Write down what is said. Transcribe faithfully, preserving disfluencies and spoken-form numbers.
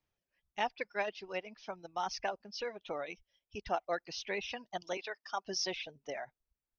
After graduating from the Moscow Conservatory, he taught orchestration and later composition there.